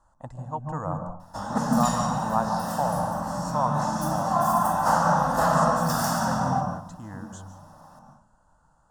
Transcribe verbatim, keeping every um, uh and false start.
And he helped her up, and got into the light of the hall, and saw that she was tears.